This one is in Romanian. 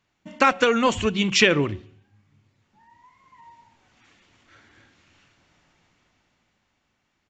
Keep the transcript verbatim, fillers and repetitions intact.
Tatăl nostru din ceruri.